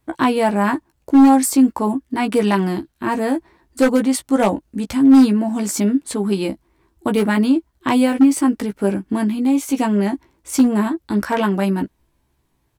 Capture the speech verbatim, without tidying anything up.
आय्यारआ कुंवर सिंहखौ नागिरलाङो आरो जगदीसपुरआव बिथांनि महलसिम सौहैयो, अदेबानि आय्यारनि सान्थ्रिफोर मोनहैनाय सिगांनो सिंहआ ओंखारलांबायमोन।